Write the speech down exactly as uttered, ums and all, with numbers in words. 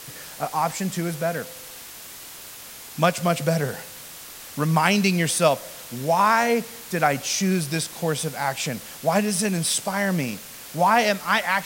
Uh, option two is better. Much, much better. Reminding yourself, why did I choose this course of action? Why does it inspire me? Why am I actually